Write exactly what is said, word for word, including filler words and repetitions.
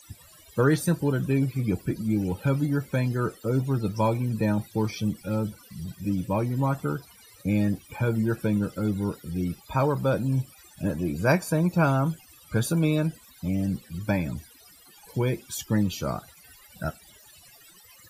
Very simple to do. You'll put, you will hover your finger over the volume down portion of the volume rocker and hover your finger over the power button, and at the exact same time press them in and bam, quick screenshot. Now,